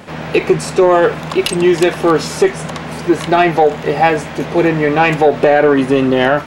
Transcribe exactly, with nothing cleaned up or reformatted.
it could store, you can use it for six, this nine volt, it has to put in your nine volt batteries in there.